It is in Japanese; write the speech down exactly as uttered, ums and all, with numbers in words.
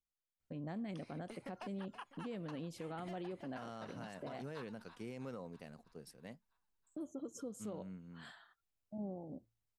になんないのかなって勝手にゲームの印象があんまり良くなかったりまして、はいまあ、いわゆるなんかゲーム脳みたいなことですよね。そうそうそうそう、うんうんうん、